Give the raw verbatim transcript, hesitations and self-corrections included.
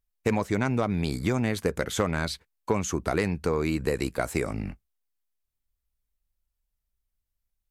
emocionando a millones de personas con su talento y dedicación.